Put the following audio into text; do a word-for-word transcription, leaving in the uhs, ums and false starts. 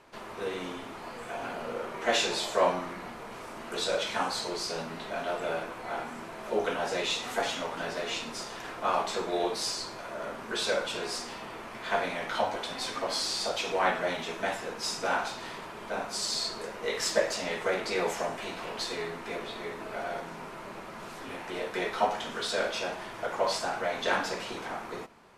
the uh, pressures from research councils and, and other um, organisation, professional organisations are towards uh, researchers having a competence across such a wide range of methods that that's expecting a great deal from people to be able to um, you know, be, a, be a competent researcher across that range and to keep up with